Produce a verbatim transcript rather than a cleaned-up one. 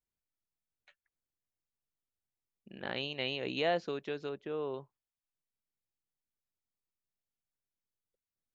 नहीं नहीं भैया, सोचो सोचो।